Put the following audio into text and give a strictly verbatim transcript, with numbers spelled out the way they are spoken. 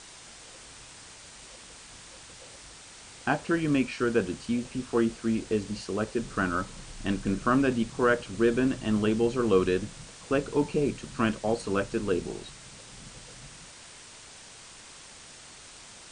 After you make sure that the T V P forty-three is the selected printer and confirm that the correct ribbon and labels are loaded, click OK to print all selected labels.